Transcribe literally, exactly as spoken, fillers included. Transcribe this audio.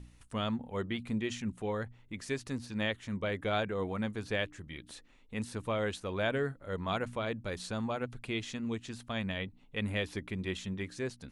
from or be conditioned for existence and action by God or one of his attributes, insofar as the latter are modified by some modification which is finite and has a conditioned existence.